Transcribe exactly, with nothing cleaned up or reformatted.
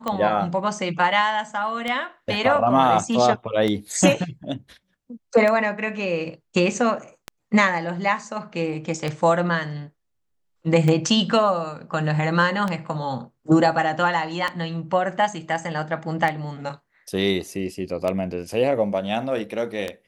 como Mirá, un poco separadas ahora, pero como desparramadas decís yo, todas por ahí. sí, pero bueno, creo que, que eso, nada, los lazos que, que se forman desde chico con los hermanos es como dura para toda la vida, no importa si estás en la otra punta del mundo. Sí, sí, sí, totalmente. Te seguís acompañando y creo que